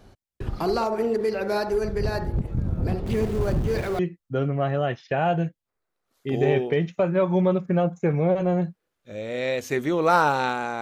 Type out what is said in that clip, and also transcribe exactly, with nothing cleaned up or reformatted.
Dando uma relaxada. E oh. de repente fazer alguma no final de semana, né? É, você viu lá